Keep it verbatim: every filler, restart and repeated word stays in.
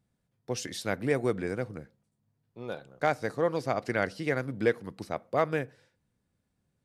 Πώς, στην Αγγλία Wembley δεν έχουνε. Ναι, ναι. Κάθε χρόνο θα, από την αρχή για να μην μπλέκουμε που θα πάμε.